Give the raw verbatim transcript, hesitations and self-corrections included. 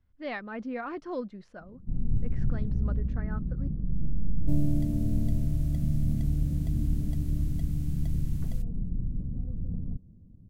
There, my dear, I told you so, exclaimed his mother triumphantly.